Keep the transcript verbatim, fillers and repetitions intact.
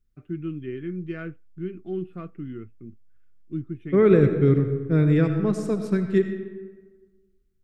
uyudun diyelim. Diğer gün on saat uyuyorsun. Uyku şeyi. Öyle yapıyorum. Yani yapmazsam sanki